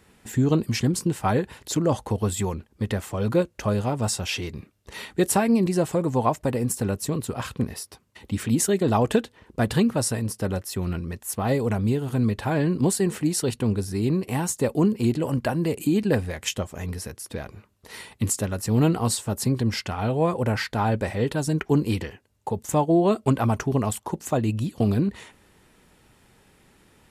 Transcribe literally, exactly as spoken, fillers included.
führen im schlimmsten Fall zu Lochkorrosion mit der Folge teurer Wasserschäden. Wir zeigen in dieser Folge, worauf bei der Installation zu achten ist. Die Fließregel lautet, bei Trinkwasserinstallationen mit zwei oder mehreren Metallen muss in Fließrichtung gesehen erst der unedle und dann der edle Werkstoff eingesetzt werden. Installationen aus verzinktem Stahlrohr oder Stahlbehälter sind unedel. Kupferrohre und Armaturen aus Kupferlegierungen